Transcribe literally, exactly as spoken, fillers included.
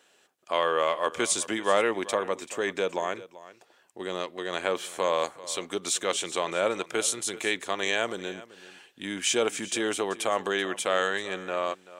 our uh, our Pistons beat writer. We talk about the trade deadline. We're gonna we're gonna have uh, some good discussions on that, and the Pistons and Cade Cunningham, and then you shed a few tears over Tom Brady retiring, and uh,